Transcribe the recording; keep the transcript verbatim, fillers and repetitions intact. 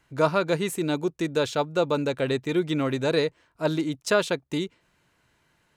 ಗಹಗಹಿಸಿ ನಗುತ್ತಿದ್ದ ಶಬ್ದ ಬಂದ ಕಡೆ ತಿರುಗಿ ನೋಡಿದರೆ ಅಲ್ಲಿ ಇಚ್ಛಾಶಕ್ತಿ